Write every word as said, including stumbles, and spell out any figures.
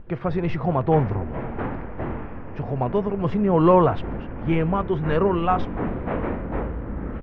και φάση είναι χωματόδρομο. Και ο χωματόδρομος είναι ολόλασπος, γεμάτος νερό λάσπο.